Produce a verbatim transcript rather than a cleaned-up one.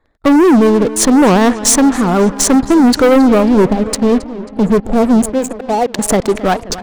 Only knew that somewhere, somehow, something was going wrong without me, and her presence was about to set it right.